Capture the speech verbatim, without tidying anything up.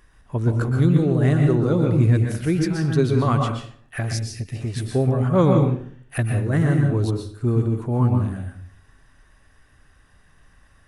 Of the communal land alone he had three times as much as at his former home, and the land was good cornland.